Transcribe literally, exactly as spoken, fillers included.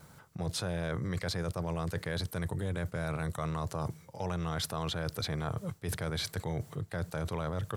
Mutta se, mikä siitä tavallaan tekee sitten niin G D P R:n kannalta olennaista on se, että siinä pitkälti sitten kun käyttäjä tulee verkko,